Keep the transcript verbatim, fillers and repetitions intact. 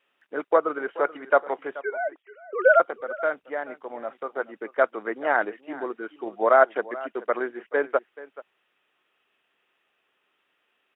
Nel quadro delle sue attività professionali, considerata per tanti anni come una sorta di peccato veniale, simbolo del suo vorace appetito per l'esistenza,